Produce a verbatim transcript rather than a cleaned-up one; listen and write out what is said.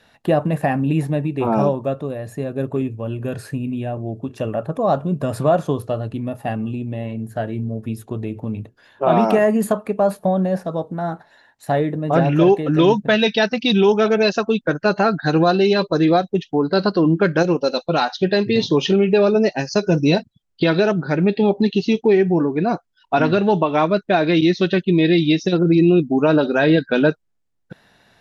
कि आपने फैमिलीज में भी देखा हाँ होगा, तो ऐसे अगर कोई वल्गर सीन या वो कुछ चल रहा था तो आदमी दस बार सोचता था कि मैं फैमिली में इन सारी मूवीज को देखूं नहीं। अभी क्या हाँ। है कि सबके पास फोन है, सब अपना साइड में और जा लोग करके कहीं लोग पे। पहले क्या थे कि लोग अगर ऐसा कोई करता था, घर वाले या परिवार कुछ बोलता था तो उनका डर होता था। पर आज के टाइम पे ये हम्म। सोशल मीडिया वालों ने ऐसा कर दिया कि अगर अब घर में तुम अपने किसी को ये बोलोगे ना, और हम्म। अगर वो बगावत पे आ गए, ये सोचा कि मेरे ये से अगर इन्हें बुरा लग रहा है या गलत